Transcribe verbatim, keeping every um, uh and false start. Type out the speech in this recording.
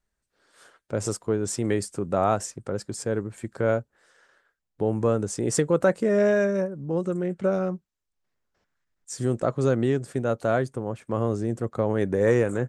Pra essas coisas assim, meio estudar, assim, parece que o cérebro fica bombando, assim. E sem contar que é bom também pra se juntar com os amigos no fim da tarde, tomar um chimarrãozinho, trocar uma ideia, né?